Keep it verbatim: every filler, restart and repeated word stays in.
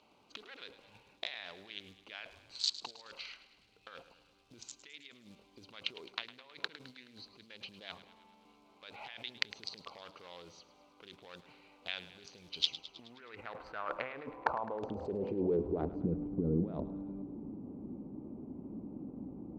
Get rid of it. And we got Scorch Earth. The stadium is my choice. I know I could have used Dimension Down, but having consistent card draw is pretty important. And this thing just really helps out, and it combos and synergy with Blacksmith really well.